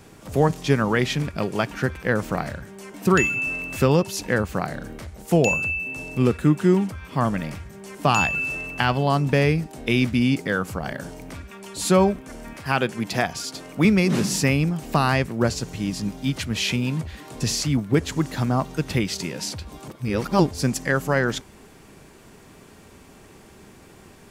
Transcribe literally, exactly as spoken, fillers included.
fourth generation electric air fryer. three. Philips air fryer. four. Lukuku Harmony. five. Avalon Bay A B air fryer. So, how did we test? We made the same five recipes in each machine to see which would come out the tastiest. Since air fryers